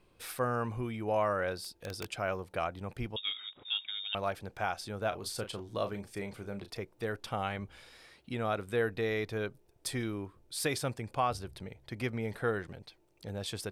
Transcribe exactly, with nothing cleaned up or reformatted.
affirm who you are as as a child of God. You know, people in my life in the past, you know, that was such a loving thing for them to take their time, you know, out of their day to to say something positive to me, to give me encouragement. And that's just a